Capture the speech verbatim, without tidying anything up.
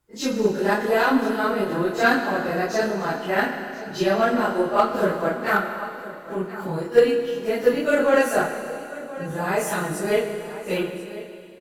ताची भूक लागल्या म्हणून हांवें धवळच्यान हॉटेलाच्या रुमांतल्यान जेवण मागोवपाक धडपडटा, पूण खंय तरी कितें तरी गडबड आसा. पुराय सांजवेळ